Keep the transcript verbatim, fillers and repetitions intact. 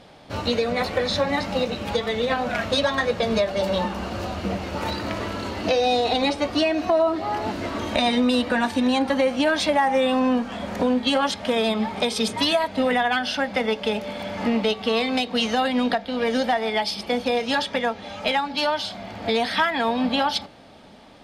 Y de unas personas que deberían, iban a depender de mí. Eh, en este tiempo, el, mi conocimiento de Dios era de un, un Dios que existía. Tuve la gran suerte de que, de que Él me cuidó y nunca tuve duda de la existencia de Dios, pero era un Dios lejano, un Dios